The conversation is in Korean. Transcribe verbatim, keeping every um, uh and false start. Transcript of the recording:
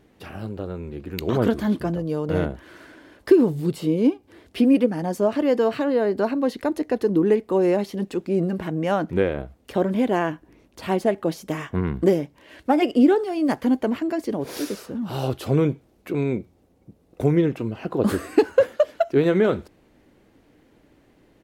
잘한다는 얘기를 너무 아, 많이 그렇다니까는요. 네. 네. 그게 뭐지? 비밀이 많아서 하루에도 하루에도 한 번씩 깜짝깜짝 놀랄 거예요 하시는 쪽이 있는 반면 네. 결혼해라. 잘 살 것이다. 음. 네. 만약 이런 여인이 나타났다면 한강 씨는 어쩌겠어요? 아, 저는 좀 고민을 좀 할 것 같아요. 왜냐면